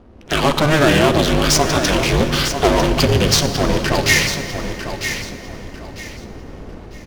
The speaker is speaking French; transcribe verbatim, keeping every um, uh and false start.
Elle reconnaît d'ailleurs dans une récente interview avoir une prédilection pour les planches.